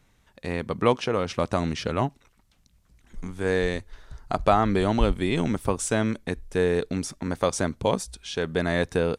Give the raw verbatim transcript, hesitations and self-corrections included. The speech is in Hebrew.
בבלוג שלו, יש לו אתר משלו, והפעם ביום רביעי הוא מפרסם, את, הוא מפרסם פוסט, שבין היתר